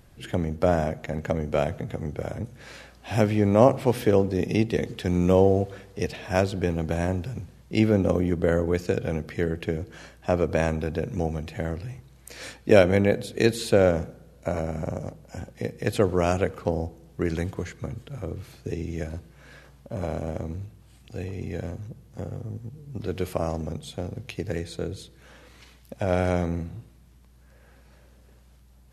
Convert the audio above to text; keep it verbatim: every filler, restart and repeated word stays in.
It's coming back and coming back and coming back. Have you not fulfilled the edict to know it has been abandoned, even though you bear with it and appear to have abandoned it momentarily? Yeah, I mean, it's it's a, uh, it's a radical relinquishment of the uh, um, the uh, uh, the defilements, uh, the kilesas. Um,